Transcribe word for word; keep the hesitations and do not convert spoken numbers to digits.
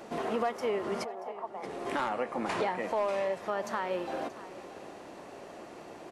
You want to, to recommend? Ah, recommend. Yeah, okay. for for Thai.